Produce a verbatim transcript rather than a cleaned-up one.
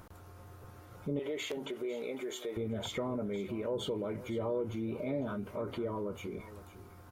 In addition to being interested in astronomy, he also liked geology and archaeology.